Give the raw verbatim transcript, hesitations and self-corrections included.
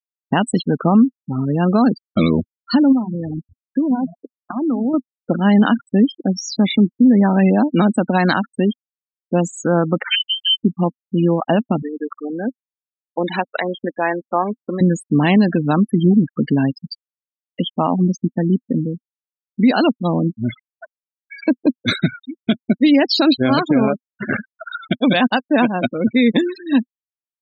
Herzlich willkommen, Marian Gold. Hallo. Hallo Marian. Du hast Anno dreiundachtzig, das ist ja schon viele Jahre her, neunzehnhundertdreiundachtzig, das äh, bekannte Hip-Hop-Trio Alphabet gegründet und hast eigentlich mit deinen Songs zumindest meine gesamte Jugend begleitet. Ich war auch ein bisschen verliebt in dich. Wie alle Frauen. Wie jetzt schon sprachlos. Wer hat, der hat, okay.